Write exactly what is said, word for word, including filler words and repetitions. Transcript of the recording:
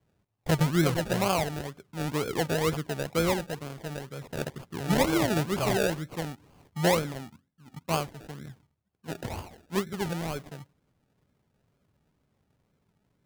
Kyllä, mä oon niinku jopa esikuva, tai jalkataan samalta korpistua. Mä oon psykologisen voiman päästössä, niin... Nyt kun se naikon.